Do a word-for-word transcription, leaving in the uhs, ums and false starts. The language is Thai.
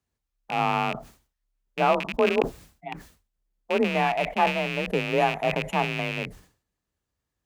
อ่า แล้วพูด เนี่ย พูดถึงแนวแอกชัน เนี่ย นึกถึงเรื่อง Attraction ใน Net